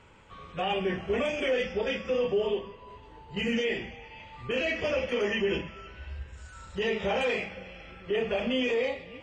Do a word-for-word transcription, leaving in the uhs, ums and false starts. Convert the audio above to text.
நாங்கள் பிணங்களை புதைத்தது போதும், இனிமேல் விதைப்பதற்கு வழிவிடும். என் கனவே, என் தண்ணீரே,